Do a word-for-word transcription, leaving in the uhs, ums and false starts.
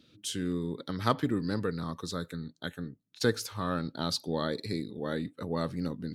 to I'm happy to remember now because I can I can text her and ask why, hey, why why have you not been